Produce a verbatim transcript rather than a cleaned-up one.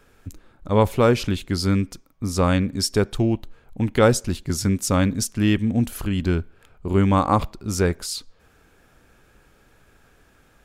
Aber fleischlich gesinnt sein ist der Tod, und geistlich gesinnt sein ist Leben und Friede. Römer acht, sechs.